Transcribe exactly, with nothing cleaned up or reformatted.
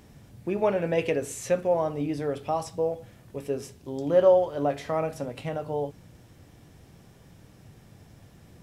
We wanted to make it as simple on the user as possible with as little electronics and mechanical